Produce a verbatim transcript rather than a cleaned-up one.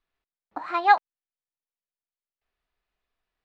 おはよう。